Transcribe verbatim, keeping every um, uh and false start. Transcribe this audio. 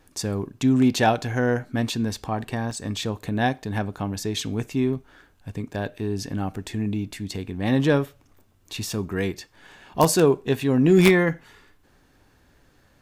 So do reach out to her, mention this podcast, and she'll connect and have a conversation with you. I think that is an opportunity to take advantage of. She's so great. Also, if you're new here,